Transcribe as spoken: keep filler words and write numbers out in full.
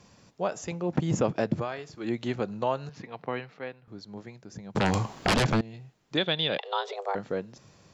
What single piece of advice would you give a non-Singaporean friend who's moving to Singapore? Do you have any, do you have any like non-Singaporean friends?